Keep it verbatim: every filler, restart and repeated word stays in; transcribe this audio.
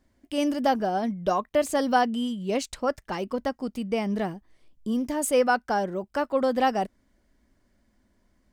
ಕೇಂದ್ರದಾಗ doctor ಸಲ್ವಾಗಿ ಯಷ್ಟ್ ಹೊತ್ ಕಾಯ್ಕೋತ ಕೂತಿದ್ದೆ ಅಂದ್ರ ಇಂಥಾ ಸೇವಾಕ್ಕ ರೊಕ್ಕಾ ಕೊಡದ್ರಾಗ್ ಅರ್ಥ್.